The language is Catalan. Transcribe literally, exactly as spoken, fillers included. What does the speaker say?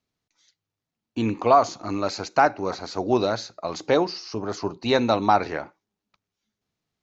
Inclòs en les estàtues assegudes, els peus sobresortien del marge.